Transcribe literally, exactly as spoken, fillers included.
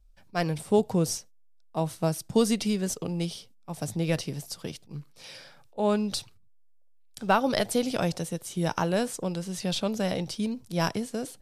meinen Fokus auf was Positives und nicht auf was Negatives zu richten. Und warum erzähle ich euch das jetzt hier alles? Und es ist ja schon sehr intim. Ja, ist es.